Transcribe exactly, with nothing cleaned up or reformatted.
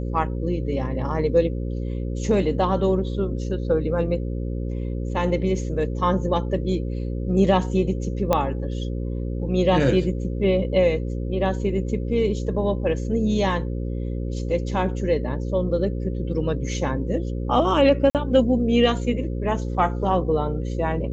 farklıydı yani. Hani böyle şöyle daha doğrusu şu söyleyeyim hani sen de bilirsin böyle Tanzimat'ta bir miras yedi tipi vardır. Bu miras evet. yedi tipi evet miras yedi tipi işte baba parasını yiyen, işte çarçur eden, sonunda da kötü duruma düşendir. Ama Aylak Adam'da bu miras yedilik biraz farklı algılanmış yani.